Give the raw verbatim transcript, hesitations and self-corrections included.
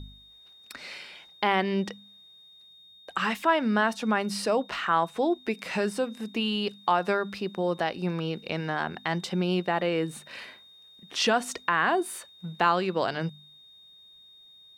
And I find masterminds so powerful because of the other people that you meet in them. And to me, that is just as valuable and